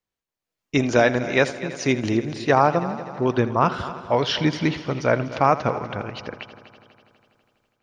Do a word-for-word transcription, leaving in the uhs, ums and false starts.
In seinen ersten zehn Lebensjahren wurde Mach ausschließlich von seinem Vater unterrichtet.